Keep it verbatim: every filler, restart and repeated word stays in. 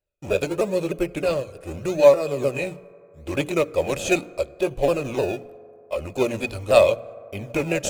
వెతకడం మొదలుపెట్టిన రెండు వారాలలోనే దొరికిన కమర్షియల్ అద్దె భవనంలో అనుకోని విధంగా ఇంటర్నెట్